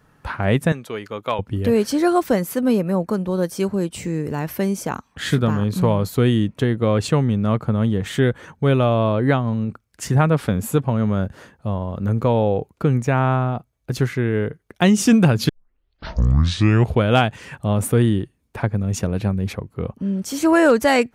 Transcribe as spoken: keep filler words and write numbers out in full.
牌暂做一个告别。对，其实和粉丝们也没有更多的机会去来分享。是的，没错、嗯、所以这个秀敏呢可能也是为了让其他的粉丝朋友们呃能够更加就是安心的去重新回来呃所以他可能写了这样的一首歌。嗯，其实我有在